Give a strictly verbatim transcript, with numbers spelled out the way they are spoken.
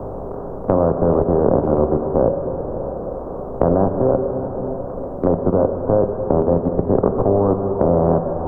come right over here and it'll be set. And that's it. Make sure that's set, and then you can hit record and